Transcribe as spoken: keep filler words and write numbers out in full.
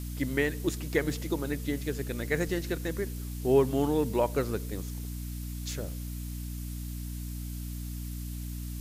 कि मैं उसकी केमिस्ट्री को मैंने चेंज कैसे करना है। कैसे चेंज करते हैं? फिर हार्मोनल ब्लॉकर्स लगते हैं उसको। अच्छा